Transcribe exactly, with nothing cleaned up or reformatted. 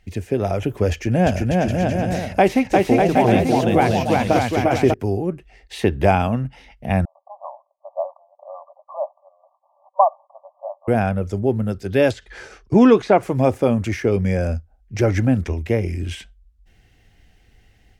to fill out a questionnaire. questionnaire. I take the I take the clipboard, sit down, and of the woman at the desk, who looks up from her phone to show me a judgmental gaze.